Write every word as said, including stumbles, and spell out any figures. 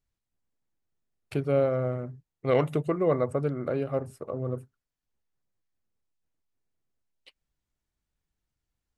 كده أنا قلت كله ولا فاضل أي حرف أول؟